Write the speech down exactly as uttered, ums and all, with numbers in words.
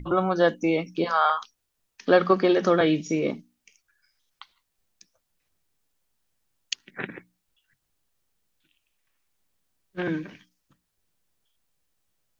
Problem हो जाती है कि हाँ, लड़कों के लिए थोड़ा इजी है। हम्म।